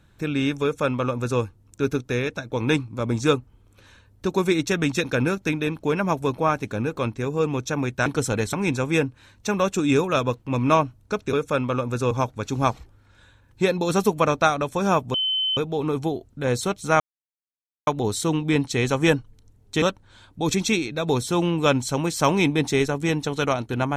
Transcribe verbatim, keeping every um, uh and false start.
Thiên Lý với phần bàn luận vừa rồi từ thực tế tại Quảng Ninh và Bình Dương. Thưa quý vị, trên bình diện cả nước tính đến cuối năm học vừa qua thì cả nước còn thiếu hơn một trăm mười tám cơ sở để sáu nghìn giáo viên, trong đó chủ yếu là bậc mầm non, cấp tiểu. Với phần bàn luận vừa rồi học và trung học. Hiện Bộ Giáo dục và Đào tạo đã phối hợp với Bộ Nội vụ đề xuất giao bổ sung biên chế giáo viên. Trên Bộ Chính trị đã bổ sung gần sáu mươi sáu nghìn biên chế giáo viên trong giai đoạn từ năm